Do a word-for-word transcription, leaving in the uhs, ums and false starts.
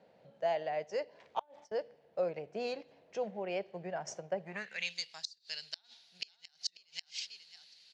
derlerdi. Artık öyle değil. Cumhuriyet bugün aslında günün önemli başlıklarından birini atıyor.